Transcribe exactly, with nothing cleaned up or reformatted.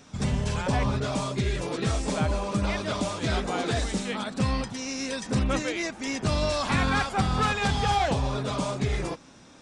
Perfect. And that's a brilliant goal.